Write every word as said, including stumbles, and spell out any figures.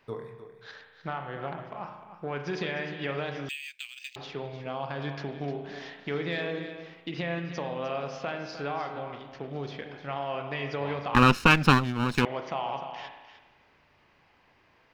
对，那没办法，我之前有段时间也打得很凶，然后还去徒步，有一天一天走了三十二公里徒步去，然后那一周又打了三场羽毛球，我操！